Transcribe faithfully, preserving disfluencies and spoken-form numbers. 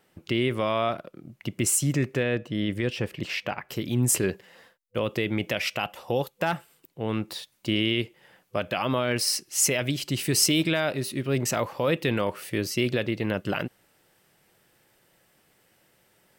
Die war die besiedelte, die wirtschaftlich starke Insel, dort eben mit der Stadt Horta, und die war damals sehr wichtig für Segler, ist übrigens auch heute noch für Segler, die den Atlantik